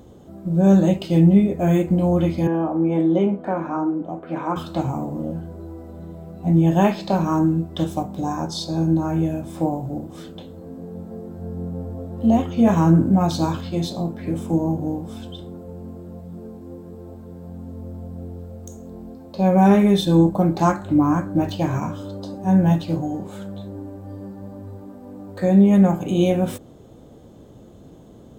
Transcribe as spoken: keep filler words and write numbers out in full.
wil ik je nu uitnodigen om je linkerhand op je hart te houden en je rechterhand te verplaatsen naar je voorhoofd. Leg je hand maar zachtjes op je voorhoofd. Terwijl je zo contact maakt met je hart en met je hoofd, kun je nog even